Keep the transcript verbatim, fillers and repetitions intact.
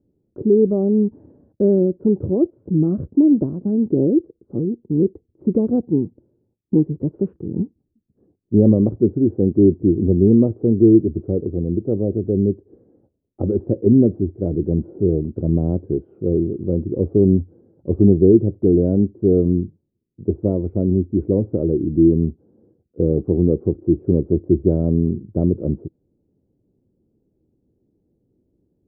Klebern äh, zum Trotz macht man da sein Geld sorry, mit Zigaretten. Muss ich das verstehen? Ja, man macht natürlich sein Geld, das Unternehmen macht sein Geld, es bezahlt auch seine Mitarbeiter damit, aber es verändert sich gerade ganz äh, dramatisch, weil, weil sich auch so, ein, auch so eine Welt hat gelernt, ähm, das war wahrscheinlich nicht die schlauste aller Ideen, äh, vor hundertfünfzig, hundertsechzig Jahren damit anzufangen.